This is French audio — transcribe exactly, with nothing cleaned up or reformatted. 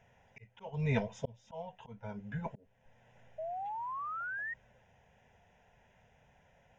est orné en son centre d'un bureau.